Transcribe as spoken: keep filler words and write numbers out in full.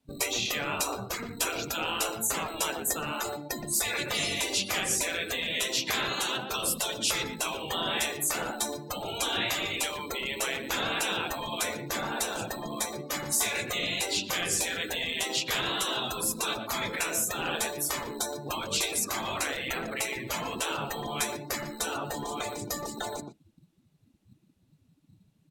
обещал дождаться мальца. Сердечко, сердечко, то стучит, то мается у моей любимой, дорогой, дорогой. Сердечко, сердечко, успокой красавицу, очень скоро я приду домой, домой.